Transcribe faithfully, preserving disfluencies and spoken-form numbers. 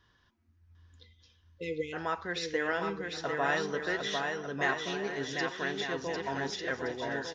A Rademacher's theorem of bilipid mapping is differentiable almost everywhere.